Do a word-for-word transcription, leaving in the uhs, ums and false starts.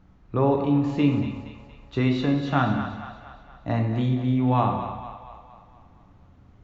Low In Sing, Jason Chan, and Lee Bee Wah.